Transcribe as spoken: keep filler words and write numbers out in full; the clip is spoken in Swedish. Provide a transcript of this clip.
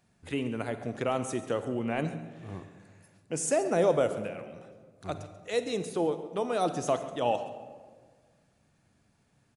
kring den här konkurrenssituationen. Mm. Men sen när jag börjar fundera om att är det inte så, de har ju alltid sagt ja,